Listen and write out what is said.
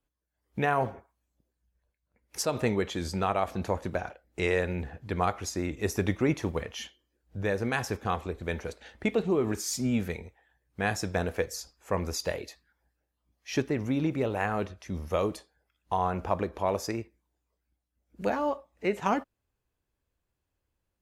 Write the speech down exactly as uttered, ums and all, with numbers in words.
Now, something which is not often talked about in democracy is the degree to which there's a massive conflict of interest. People who are receiving massive benefits from the state, should they really be allowed to vote on public policy? Well, it's hard.